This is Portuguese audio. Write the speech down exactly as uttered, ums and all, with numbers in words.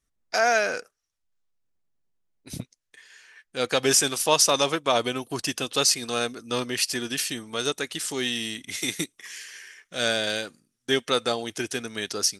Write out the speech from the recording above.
É, eu acabei sendo forçado a ver Barbie. Eu não curti tanto assim, não é, não é meu estilo de filme, mas até que foi. é, deu pra dar um entretenimento assim.